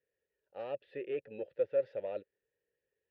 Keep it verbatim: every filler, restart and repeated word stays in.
آپ سے ایک مختصر سوال